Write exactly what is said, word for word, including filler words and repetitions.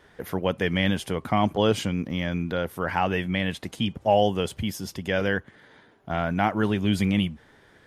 for what they managed to accomplish and, and uh, for how they've managed to keep all those pieces together, uh, not really losing any